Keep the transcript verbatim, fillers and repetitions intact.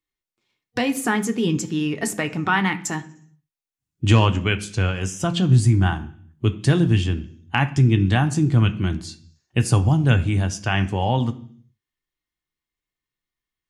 Both sides of the interview are spoken by an actor. George Webster is such a busy man, with television, acting and dancing commitments. It's a wonder he has time for all the